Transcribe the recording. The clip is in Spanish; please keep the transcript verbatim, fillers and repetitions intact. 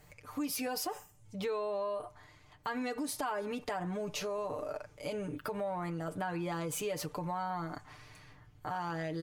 juiciosa. Yo... A mí me gustaba imitar mucho en, como en las navidades y eso, como a, a